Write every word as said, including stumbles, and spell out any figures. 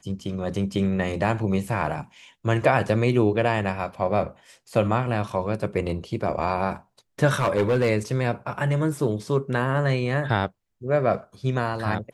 จริงๆว่าจริงๆในด้านภูมิศาสตร์อ่ะมันก็อาจจะไม่รู้ก็ได้นะครับเพราะแบบส่วนมากแล้วเขาก็จะเป็นเน้นที่แบบว่าเทือกเขาเอเวอเรสต์ใช่ไหมครับอ่ะอันนี้มันสูงสุดนะอะไรเงี้ยครับหรือว่าแบบฮิมาลัยครับ